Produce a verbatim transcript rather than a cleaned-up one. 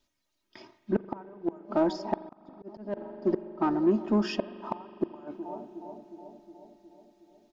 Blue-collar workers have contributed to the economy through sheer hard work.